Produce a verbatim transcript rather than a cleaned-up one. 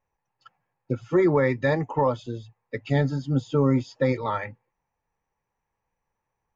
The freeway then crosses the Kansas-Missouri state line.